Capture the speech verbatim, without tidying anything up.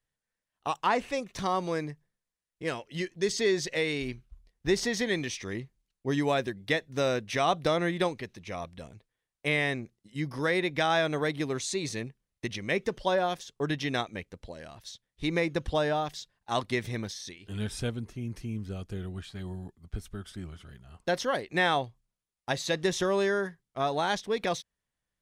Uh, I think Tomlin, you know, you this is a this is an industry where you either get the job done or you don't get the job done. And you grade a guy on the regular season. Did you make the playoffs or did you not make the playoffs? He made the playoffs. I'll give him a C. And there's seventeen teams out there that wish they were the Pittsburgh Steelers right now. That's right. Now, I said this earlier uh, last week. I'll